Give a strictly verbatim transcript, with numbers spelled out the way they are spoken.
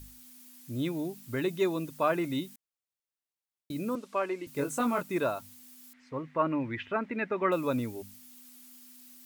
ನೀವು ಬೆಳಿಗ್ಗೆ ಒಂದ್ ಪಾಳಿಲಿ ಇನ್ನೊಂದ್ ಪಾಳಿಲಿ ಕೆಲ್ಸ ಮಾಡ್ತೀರಾ? ಸ್ವಲ್ಪನೂ ವಿಶ್ರಾಂತಿನೇ ತಗೊಳಲ್ವಾ ನೀವು?